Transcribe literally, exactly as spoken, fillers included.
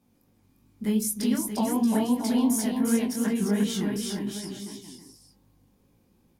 They still all maintain separate operations.